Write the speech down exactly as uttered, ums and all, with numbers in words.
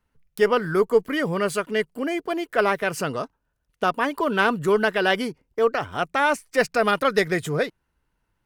केवल लोकप्रिय हुन सक्ने कुनै पनि कलाकारसँग तपाईँको नाम जोड्नका लागि एउटा हतास चेष्टा मात्र देख्दैछु है।